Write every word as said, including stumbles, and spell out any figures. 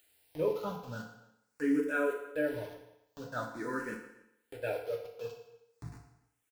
No complement, free without their law, without the organ, without repetition.